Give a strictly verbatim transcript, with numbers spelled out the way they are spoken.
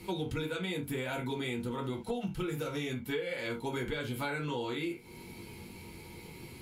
completamente argomento, proprio completamente, eh, come piace fare a noi.